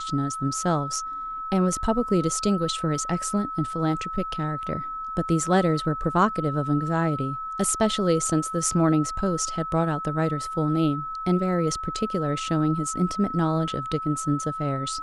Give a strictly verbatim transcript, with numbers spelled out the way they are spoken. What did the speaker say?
insurrectionists themselves, and was publicly distinguished for his excellent and philanthropic character. But these letters were provocative of anxiety, especially since this morning's post had brought out the writer's full name and various particulars showing his intimate knowledge of Dickinson's affairs.